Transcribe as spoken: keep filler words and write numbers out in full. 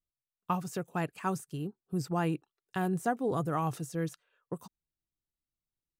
Officer Kwiatkowski, who's white, and several other officers were called